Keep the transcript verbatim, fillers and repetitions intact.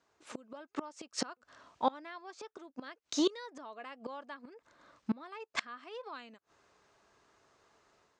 Football प्रशिक्षक अनावश्यक रूपमा किन झगडा गर्दा हुन् मलाई थाहै भएन।